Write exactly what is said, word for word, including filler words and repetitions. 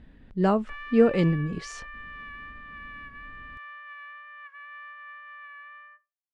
Love your enemies.